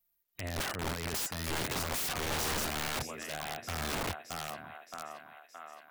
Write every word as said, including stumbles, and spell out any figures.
And her latest thing was, was that um, um, um,